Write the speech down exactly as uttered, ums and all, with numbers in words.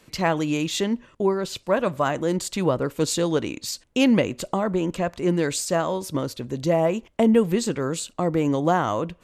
retaliation, or a spread of violence to other facilities. Inmates are being kept in their cells most of the day, and no visitors are being allowed.